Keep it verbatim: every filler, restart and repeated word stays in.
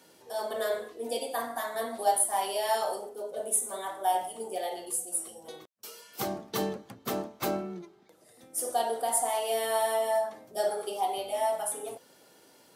menjadi tantangan buat saya untuk lebih semangat lagi menjalani bisnis ini. Suka duka saya gabung di Haneda pastinya